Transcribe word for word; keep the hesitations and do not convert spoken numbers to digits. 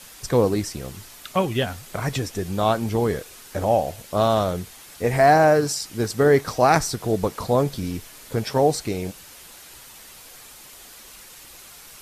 let's go Elysium. Oh, yeah. I just did not enjoy it at all. Um, it has this very classical but clunky control scheme.